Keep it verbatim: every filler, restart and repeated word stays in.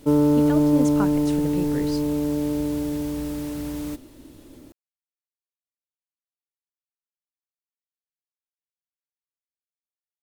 He felt in his pockets for the papers.